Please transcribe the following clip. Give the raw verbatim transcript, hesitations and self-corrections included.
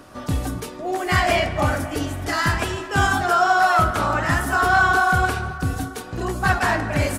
Una deportista y todo corazón. Tu papá empresario.